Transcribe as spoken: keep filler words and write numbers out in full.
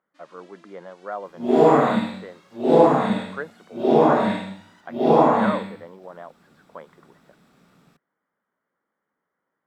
however, would be an irrelevant warning. Since warning. In principle, warning. I don't know that anyone else is acquainted with him.